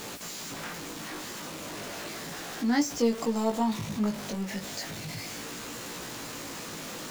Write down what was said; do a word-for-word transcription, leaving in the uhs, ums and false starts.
Настя и Клава готовят.